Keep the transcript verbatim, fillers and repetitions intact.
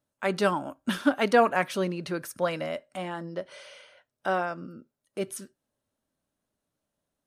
I don't. I don't actually need to explain it. And um, it's